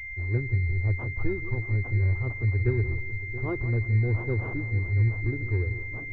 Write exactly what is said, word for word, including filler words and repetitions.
Lincoln, who had supreme confidence in her husband's ability, tried to make him more self-sufficient in his political efforts.